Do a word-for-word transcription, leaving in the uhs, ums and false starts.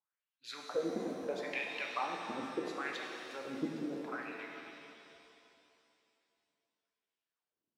So könnte der Präsident der Bank beispielsweise unseren Gipfel teilnehmen.